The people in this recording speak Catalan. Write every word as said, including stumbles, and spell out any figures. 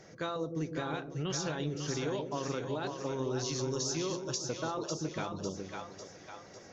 cal aplicar no serà inferior al reglat o la legislació estatal aplicable.